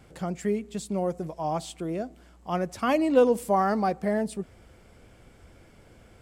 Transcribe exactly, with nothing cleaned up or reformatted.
country just north of Austria. On a tiny little farm, my parents were